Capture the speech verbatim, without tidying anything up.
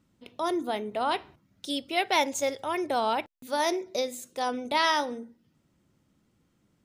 on one dot. Keep your pencil on dot. one is come down.